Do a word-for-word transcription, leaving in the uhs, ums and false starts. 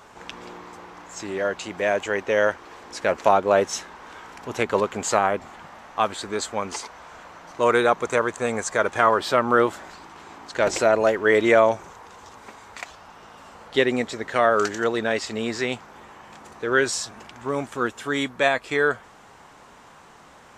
See the R T badge right there. It's got fog lights. We'll take a look inside. Obviously this one's loaded up with everything. It's got a power sunroof. It's got satellite radio. Getting into the car is really nice and easy. There is room for three back here.